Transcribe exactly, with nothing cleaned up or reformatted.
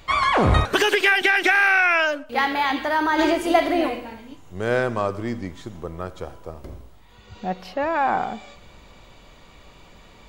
क्या मैं अंतरा माली जैसी लग रही हूँ? मैं माधुरी दीक्षित बनना चाहता हूँ। अच्छा,